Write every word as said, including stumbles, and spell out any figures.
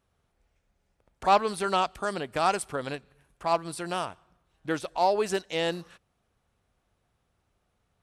Problems are not permanent. God is permanent. Problems are not. There's always an end